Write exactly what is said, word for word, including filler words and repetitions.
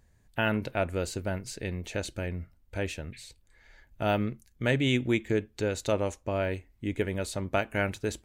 and adverse events in chest pain patients. Um, maybe we could uh, start off by you giving us some background to this